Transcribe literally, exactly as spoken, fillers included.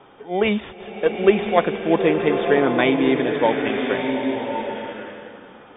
At least, at least like a fourteen team stream and maybe even a twelve team stream.